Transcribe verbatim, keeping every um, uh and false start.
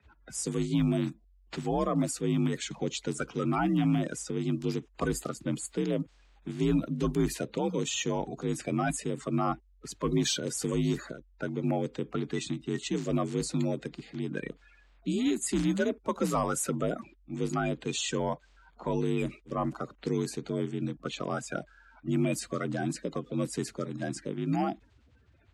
своїми творами, своїми, якщо хочете, заклинаннями, своїм дуже пристрасним стилем, він добився того, що українська нація, вона з-поміж своїх, так би мовити, політичних діячів, вона висунула таких лідерів. І ці лідери показали себе. Ви знаєте, що коли в рамках Другої світової війни почалася німецько-радянська, тобто нацистсько-радянська війна,